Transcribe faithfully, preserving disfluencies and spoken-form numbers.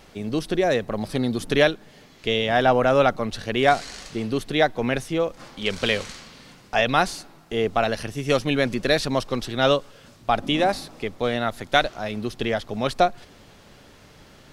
Industria, de promoción industrial, que ha elaborado la Consejería de Industria, Comercio y Empleo. Además, eh, para el ejercicio dos mil veintitrés hemos consignado partidas que pueden afectar a industrias como esta.